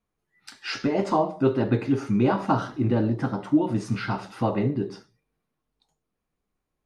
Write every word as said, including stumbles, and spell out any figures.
Später wird der Begriff mehrfach in der Literaturwissenschaft verwendet.